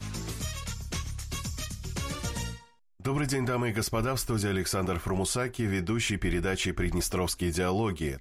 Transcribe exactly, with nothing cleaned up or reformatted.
Добрый день, дамы и господа, в студии Александр Фрумусаки, ведущий передачи «Приднестровские диалоги».